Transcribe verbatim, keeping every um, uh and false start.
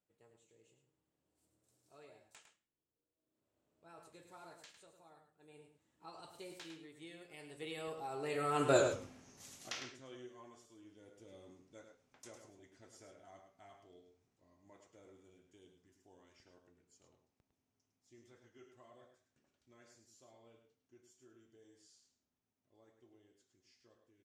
A demonstration. Oh yeah. Wow, it's a good product so far. I mean, I'll update the review and the video uh, later on, but I can tell you honestly that um, that definitely cuts that ap apple uh, much better than it did before I sharpened it. So seems like a good product, nice and solid, good sturdy base. I like the way it's constructed.